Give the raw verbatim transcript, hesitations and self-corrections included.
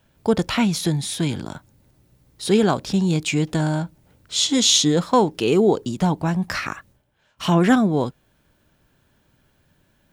过得太顺遂了，所以老天爷觉得是时候给我一道关卡，好让我